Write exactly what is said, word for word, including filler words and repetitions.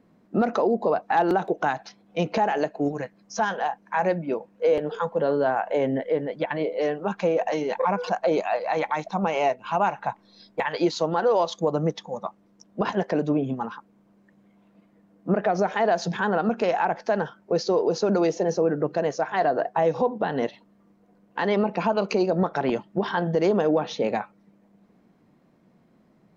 marka ugu kooba Allah ku qaat in kaar alla ku hurad saan Arabiyo een waxaan ku radaa een yani markay Arabta ay ay aytamayeen habarka yani iyo Soomaalidu waa isku wada midkooda wax la kala duwan yihiin malaha marka zaahira subhanallah markay aragtana way soo way soo dhaweysanaysaa way dhokanaysaa zaahirada I hope banner ani marka hadalkayga ma qariyo waxaan dareemay waa sheega